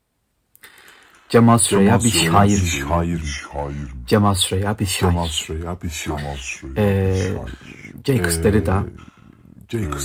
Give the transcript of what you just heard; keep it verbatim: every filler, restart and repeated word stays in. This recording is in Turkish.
Cemal Süreya bir şairmiş. Cemal Süreya bir şair. Ee, Jay kızları da